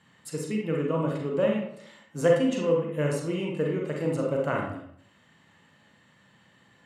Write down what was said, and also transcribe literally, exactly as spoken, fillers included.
всесвітньо відомих людей, закінчував свої інтерв'ю таким запитанням.